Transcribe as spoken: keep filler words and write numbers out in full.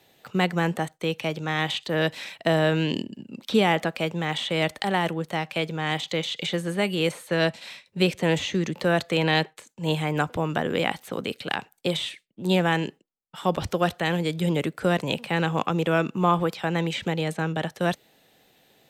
megmentették egymást, kiálltak egymásért, elárulták egymást, és, és ez az egész végtelenül sűrű történet néhány napon belül játszódik le. És nyilván haba tortán, hogy egy gyönyörű környéken, ahol, amiről ma, hogyha nem ismeri az ember a történetet,